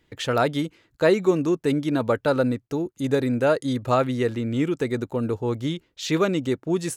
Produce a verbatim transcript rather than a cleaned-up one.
ಯಕ್ಷಳಾಗಿ ಕೈಗೊಂದು ತೆಂಗಿನ ಬಟ್ಟಲನ್ನಿತ್ತು ಇದರಿಂದ ಈ ಬಾವಿಯಲ್ಲಿ ನೀರು ತೆಗೆದುಕೊಂಡು ಹೋಗಿ ಶಿವನಿಗೆ ಪೂಜಿಸುತ್ತೇನೆ